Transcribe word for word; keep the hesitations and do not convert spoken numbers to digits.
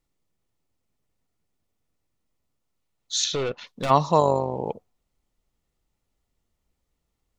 是，然后